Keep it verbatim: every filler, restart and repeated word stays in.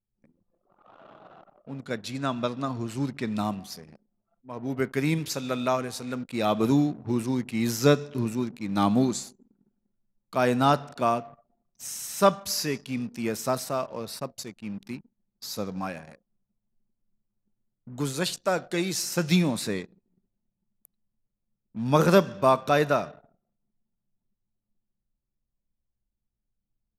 उनका जीना मरना हुजूर के नाम से है। महबूब करीम सल्लल्लाहु अलैहि वसल्लम की आबरू, हुजूर की इज्जत, हुजूर की नामूस कायनात का सबसे कीमती असासा और सबसे कीमती सरमाया है। गुज़श्ता कई सदियों से मगरब बाकायदा